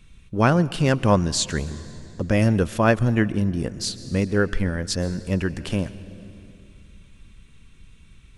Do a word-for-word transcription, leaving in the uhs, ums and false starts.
While encamped on this stream, a band of five hundred Indians made their appearance and entered the camp.